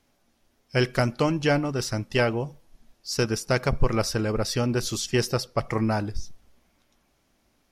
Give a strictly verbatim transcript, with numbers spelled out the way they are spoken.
El Cantón Llano de Santiago se destaca por la celebración de sus fiestas patronales.